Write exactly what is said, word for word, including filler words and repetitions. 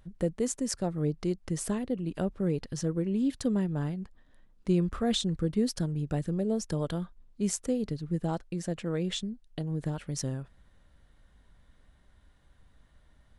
that this discovery did decidedly operate as a relief to my mind, the impression produced on me by the miller's daughter is stated without exaggeration and without reserve.